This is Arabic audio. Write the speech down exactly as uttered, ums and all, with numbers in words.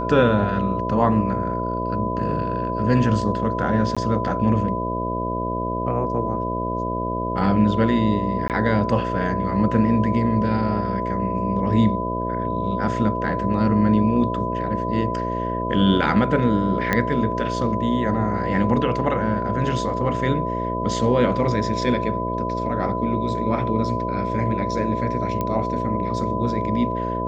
آه، طبعا افنجرز لو اتفرجت عليها السلسله بتاعت مارفل. اه طبعا. آه، بالنسبه لي حاجه تحفه يعني، وعامه اند جيم ده كان رهيب. القفله بتاعت ان ايرون مان يموت ومش عارف ايه. ال- عامه الحاجات اللي بتحصل دي انا يعني برضو يعتبر افنجرز يعتبر فيلم، بس هو يعتبر زي سلسله كده، انت بتتفرج على كل جزء لوحده ولازم تبقى فاهم الاجزاء اللي فاتت عشان تعرف تفهم اللي حصل في الجزء الجديد.